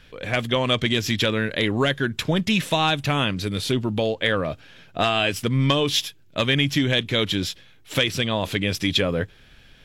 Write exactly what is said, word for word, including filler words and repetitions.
have gone up against each other a record twenty-five times in the Super Bowl era. Uh, it's the most of any two head coaches facing off against each other.